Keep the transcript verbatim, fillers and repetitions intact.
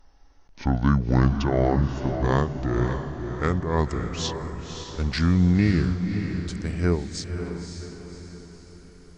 So they went on for that day and others, and drew near to the hills.